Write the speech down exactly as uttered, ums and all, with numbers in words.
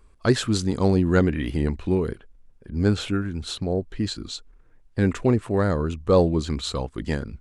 Ice was the only remedy he employed, administered in small pieces, and in twenty-four hours Bell was himself again.